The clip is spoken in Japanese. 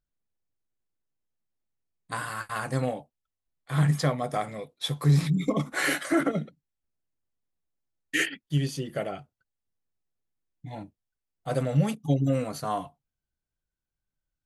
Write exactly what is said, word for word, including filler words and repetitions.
ああ、でも、あれちゃんまたあの、食事の厳しいから。うん。あ、でももう一個思うのはさ、